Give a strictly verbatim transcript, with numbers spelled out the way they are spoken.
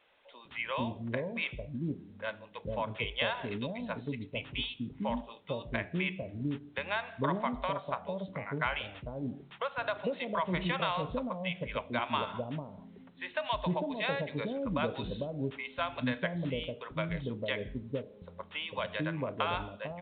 two zero at bit, dan untuk four K-nya itu bisa sixty p four two two at bit dengan profaktor satu setengah kali. Plus ada fungsi profesional seperti filok gamma. Sistem autofokusnya juga cukup bagus, bisa mendeteksi berbagai subjek seperti wajah dan mata dan